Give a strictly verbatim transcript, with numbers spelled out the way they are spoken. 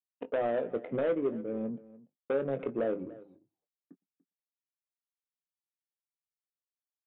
by the Canadian band Barenaked Ladies.